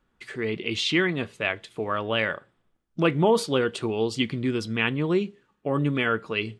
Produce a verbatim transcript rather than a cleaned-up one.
to create a shearing effect for a layer. Like most layer tools, you can do this manually or numerically